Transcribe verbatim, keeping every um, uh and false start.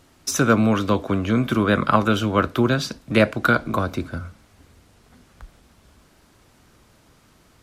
A la resta de murs del conjunt trobem altres obertures d'època gòtica.